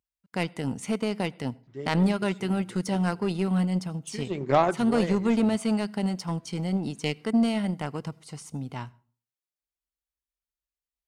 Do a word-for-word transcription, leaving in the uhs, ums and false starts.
갈등, 세대 갈등, 남녀 갈등을 조장하고 이용하는 정치, 선거 유불리만 생각하는 정치는 이제 끝내야 한다고 덧붙였습니다.